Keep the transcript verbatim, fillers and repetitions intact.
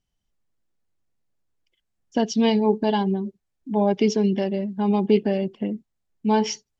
सच में होकर आना। बहुत ही सुंदर है, हम अभी गए थे। मस्त।